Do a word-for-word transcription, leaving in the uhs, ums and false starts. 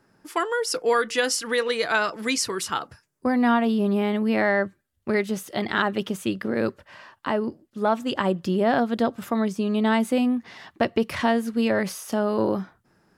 performers or just really a resource hub? We're not a union. We are we're just an advocacy group. I love the idea of adult performers unionizing, but because we are so